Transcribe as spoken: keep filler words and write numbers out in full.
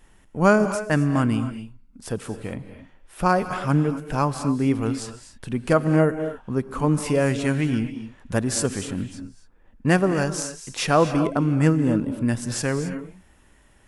Words and money, said Fouquet. Five hundred thousand livres to the governor of the Conciergerie, that is sufficient. Nevertheless, it shall be a million if necessary.